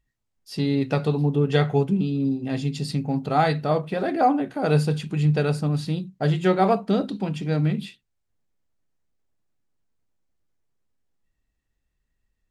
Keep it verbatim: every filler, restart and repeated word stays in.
Se tá todo mundo de acordo em a gente se encontrar e tal, porque é legal, né, cara, esse tipo de interação assim. A gente jogava tanto, pô, antigamente.